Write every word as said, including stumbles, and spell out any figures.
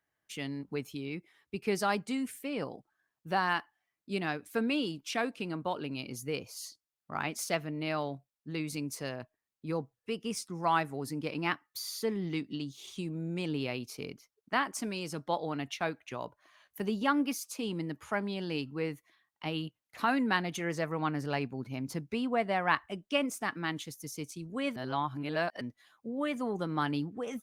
with you, because I do feel that, you know, for me, choking and bottling it is this, right? seven nil losing to your biggest rivals and getting absolutely humiliated. That to me is a bottle and a choke job. For the youngest team in the Premier League with a Cone manager, as everyone has labelled him, to be where they're at against that Manchester City with Lahangila and with all the money, with